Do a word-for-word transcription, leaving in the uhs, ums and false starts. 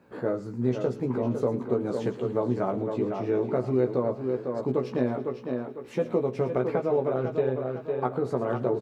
s nešťastným koncom, ktorý nás všetkých veľmi zarmutil. Čiže ukazuje to skutočne všetko to, čo predchádzalo vražde, ako sa vražda